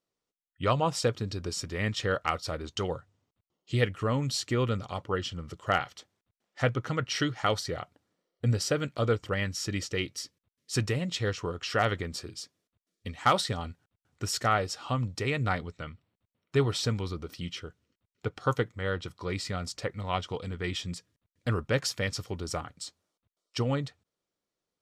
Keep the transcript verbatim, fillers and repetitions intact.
Yalmoth stepped into the sedan chair outside his door. He had grown skilled in the operation of the craft, had become a true house yacht. In the seven other Thran city-states, sedan chairs were extravagances. In Halcyon, the skies hummed day and night with them. They were symbols of the future, the perfect marriage of Glaceon's technological innovations and Rebec's fanciful designs, joined